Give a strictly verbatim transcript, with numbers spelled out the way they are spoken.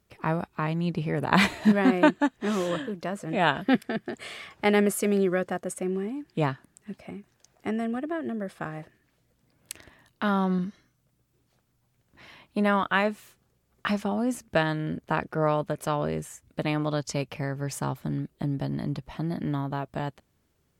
I, I need to hear that. Right. Oh, who doesn't? Yeah. And I'm assuming you wrote that the same way? Yeah. Okay. And then what about number five? Um, you know, I've I've always been that girl that's always been able to take care of herself and, and been independent and all that. But at the,